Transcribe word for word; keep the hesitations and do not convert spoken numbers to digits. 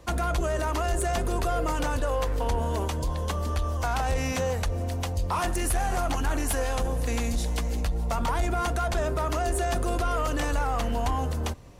Akabuela mweze kukomanado. Aye. Antisela monadi selfish. Pamaiba kapepa mweze kubaonela umo.